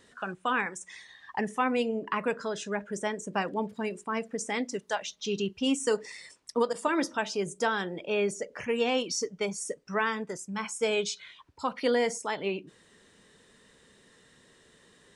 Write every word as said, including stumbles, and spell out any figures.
on farms. And farming agriculture represents about one point five percent of Dutch G D P. So what the Farmers' Party has done is create this brand, this message, populist, slightly